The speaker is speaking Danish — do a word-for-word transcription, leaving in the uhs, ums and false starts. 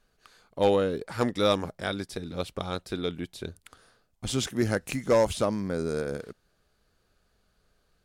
Og øh, ham glæder mig ærligt talt også bare til at lytte til. Og så skal vi have kick-off sammen med... Øh